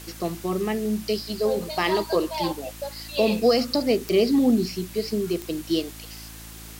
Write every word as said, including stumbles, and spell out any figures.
conforman un tejido urbano continuo, compuesto de tres municipios independientes.